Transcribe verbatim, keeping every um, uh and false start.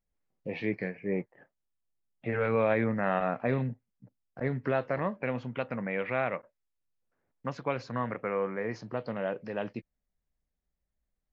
Es rica, es rica. Y luego hay una, hay un, hay un plátano, tenemos un plátano medio raro. No sé cuál es su nombre, pero le dicen plátano del del altiplano.